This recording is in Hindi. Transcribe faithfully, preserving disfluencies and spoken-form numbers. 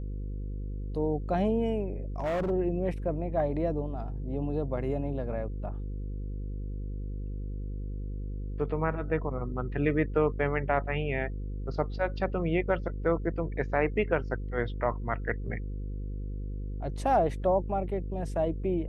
तो कहीं और इन्वेस्ट करने का आइडिया दो ना, ये मुझे बढ़िया नहीं लग रहा है उतना। तो तुम्हारा देखो ना, मंथली भी तो पेमेंट आता ही है। तो सबसे अच्छा तुम ये कर सकते हो कि तुम एस आई पी कर सकते हो स्टॉक मार्केट में। अच्छा, स्टॉक मार्केट में एस आई पी?